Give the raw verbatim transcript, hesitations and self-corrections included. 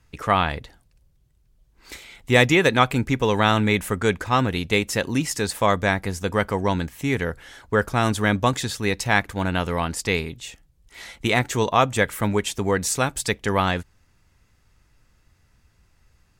he cried. The idea that knocking people around made for good comedy dates at least as far back as the Greco-Roman theater, where clowns rambunctiously attacked one another on stage. The actual object from which the word slapstick derived